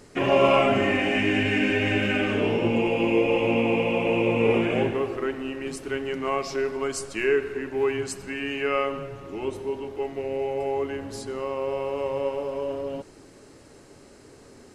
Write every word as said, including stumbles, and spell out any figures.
Бога храни стране нашей властях и воинствия, Господу помолимся.